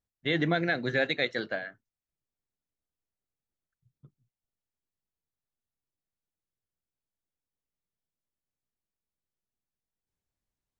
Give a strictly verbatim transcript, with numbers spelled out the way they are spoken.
ये दिमाग ना गुजराती का ही चलता है।